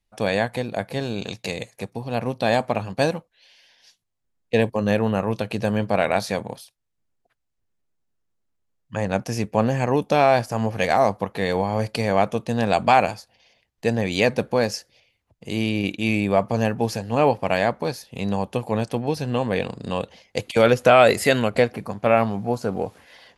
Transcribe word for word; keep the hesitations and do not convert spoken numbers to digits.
allá, aquel, aquel, el que, que puso la ruta allá para San Pedro, quiere poner una ruta aquí también para Gracia, vos. Imagínate, si pones a ruta, estamos fregados, porque vos sabés que ese vato tiene las varas, tiene billete, pues, y, y va a poner buses nuevos para allá, pues, y nosotros con estos buses, no, hombre, yo no, no- es que yo le estaba diciendo a aquel que compráramos buses, vos,